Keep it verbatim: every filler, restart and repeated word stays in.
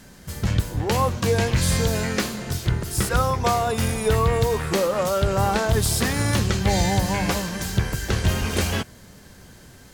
我变成小蚂蚁又何来醒